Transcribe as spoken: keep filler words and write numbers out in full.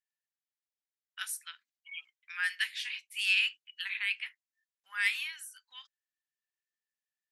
اصلا يعني ما عندكش احتياج لحاجة وعايز قوة